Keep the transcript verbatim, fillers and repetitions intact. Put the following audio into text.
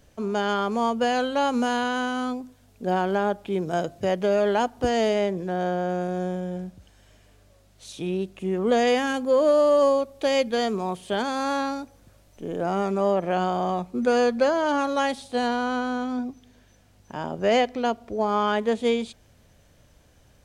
Ma mon belle main, Gala, tu me fais de la peine. Si tu voulais un goûter de mon sein, tu en auras de dans l'instinct, avec la pointe de ses